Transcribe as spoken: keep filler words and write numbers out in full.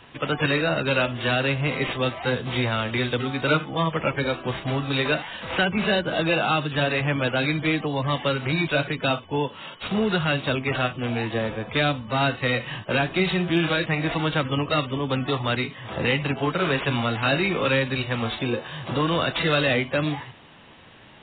पता चलेगा अगर आप जा रहे हैं इस वक्त, जी हाँ, डीएलडब्ल्यू की तरफ, वहाँ पर ट्रैफिक आपको स्मूथ मिलेगा। साथ ही साथ अगर आप जा रहे हैं मैदागिन पे तो वहाँ पर भी ट्रैफिक आपको स्मूथ हालचाल के साथ में मिल जाएगा। क्या बात है। राकेश एंड पीयूष भाई, थैंक यू सो मच आप दोनों का। आप दोनों बनते हो हमारी रेड रिपोर्टर। वैसे मल्हारी और ए दिल है मुश्किल दोनों अच्छे वाले आइटम